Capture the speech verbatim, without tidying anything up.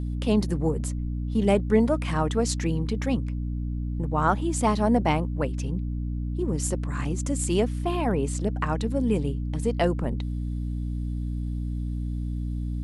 came to the woods, he led Brindle Cow to a stream to drink. And while he sat on the bank waiting, he was surprised to see a fairy slip out of a lily as it opened.